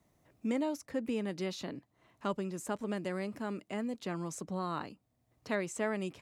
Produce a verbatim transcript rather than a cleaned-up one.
Minnows could be an addition, helping to supplement their income and the general supply. Terry Sereny,